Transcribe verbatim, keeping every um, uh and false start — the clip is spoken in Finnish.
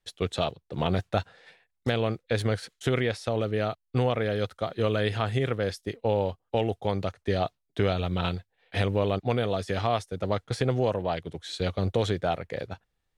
onnistuit saavuttamaan. Että meillä on esimerkiksi syrjässä olevia nuoria, jotka, joille ei ihan hirveästi ole ollut kontaktia työelämään. Heillä voi olla monenlaisia haasteita vaikka siinä vuorovaikutuksessa, joka on tosi tärkeää.